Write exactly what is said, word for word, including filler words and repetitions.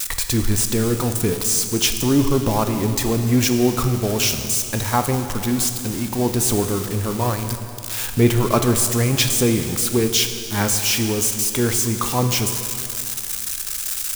to hysterical fits which threw her body into unusual convulsions, and having produced an equal disorder in her mind, made her utter strange sayings which, as she was scarcely conscious